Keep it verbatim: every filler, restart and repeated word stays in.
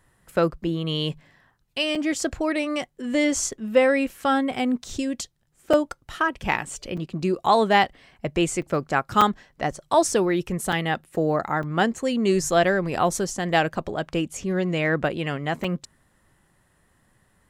folk beanie, and you're supporting this very fun and cute folk podcast. And you can do all of that at basic folk dot com. That's also where you can sign up for our monthly newsletter. And we also send out a couple updates here and there, but you know, nothing